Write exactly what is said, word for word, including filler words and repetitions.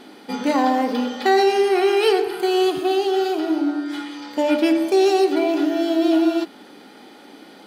प्यार करते हैं करते